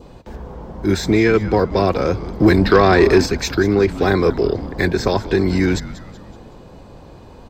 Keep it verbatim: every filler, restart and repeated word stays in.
Usnea barbata, when dry, is extremely flammable and is often used